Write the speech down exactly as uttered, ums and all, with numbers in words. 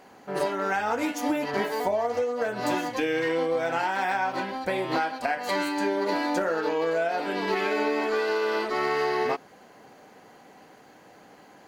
We're out each week before the rent is due, and I haven't paid my taxes to Turtle Revenue.